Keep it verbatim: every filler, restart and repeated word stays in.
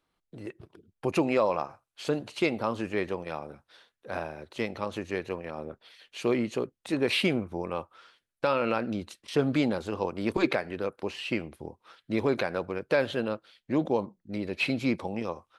也不重要了，身健康是最重要的，呃，健康是最重要的。所以说这个幸福呢，当然了，你生病了之后，你会感觉到不幸福，你会感到不，但是呢，如果你的亲戚朋友